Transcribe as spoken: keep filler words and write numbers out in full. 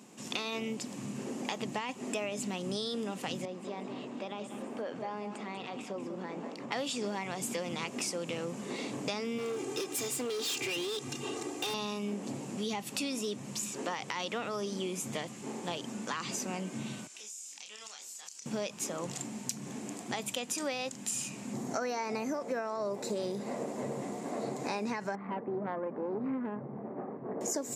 And at the back there is my name, Nurfaiza Izzian. Then I put Valentine X O Luhan. I wish Luhan was still in X O though. Then it's Sesame Straight, and we have two zips, but I don't really use the like last one because I don't know what stuff to put. So let's get to it. Oh yeah, and I hope you're all okay and have a happy holiday. So